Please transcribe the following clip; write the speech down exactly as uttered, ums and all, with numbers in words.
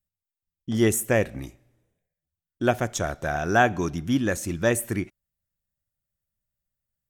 Gli esterni. La facciata a lago di Villa Silvestri